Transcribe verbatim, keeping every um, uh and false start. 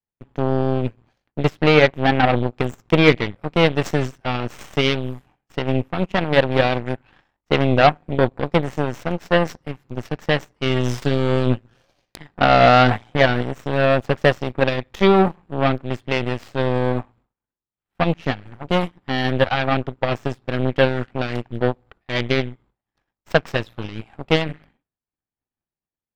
to display it when our book is created. Okay, this is a save saving function where we are saving the book. Okay, this is a success. If the success is uh, uh, yeah, it's uh, success equal to true, we want to display this uh, function. Okay, and I want to pass this parameter like book added successfully. Okay,